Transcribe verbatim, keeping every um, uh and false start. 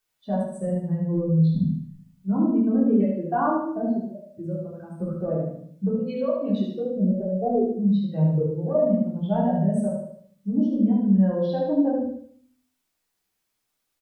Час – це найголовніше. Ну, і коли як детал, перший епізод подкасту «Хто я?». До подій жовтня, якщо чесно, ми передали інші теми до обговорення, то, на жаль, адреса змушена міняти не лише контент,